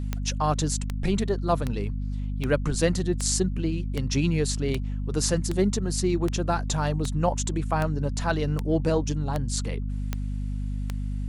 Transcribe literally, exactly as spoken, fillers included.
Dutch artist painted it lovingly. He represented it simply, ingeniously, with a sense of intimacy which at that time was not to be found in Italian or Belgian landscape.